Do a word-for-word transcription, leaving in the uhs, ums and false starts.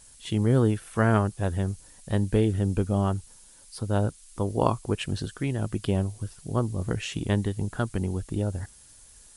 She merely frowned at him and bade him begone, so that the walk which Missus Greenow began with one lover she ended in company with the other.